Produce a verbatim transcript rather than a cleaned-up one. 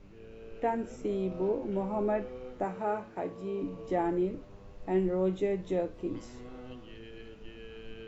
Tan Sebo, Mohammad Taha Haji Jamil, and Roger Jerkins.